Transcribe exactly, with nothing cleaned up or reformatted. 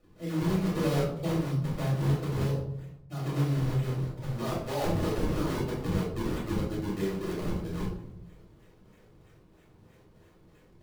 a need for appointment that is the will, not the individual.